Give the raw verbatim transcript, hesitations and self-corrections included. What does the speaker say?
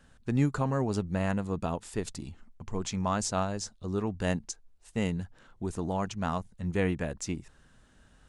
The newcomer was a man of about fifty, approaching my size, a little bent, thin, with a large mouth and very bad teeth.